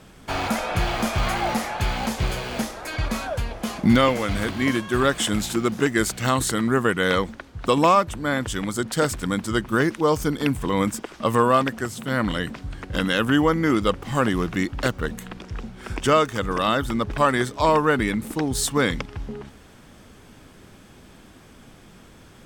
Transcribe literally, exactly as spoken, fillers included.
No one had needed directions to the biggest house in Riverdale. The Lodge Mansion was a testament to the great wealth and influence of Veronica's family, and everyone knew the party would be epic. Jug had arrived and the party is already in full swing.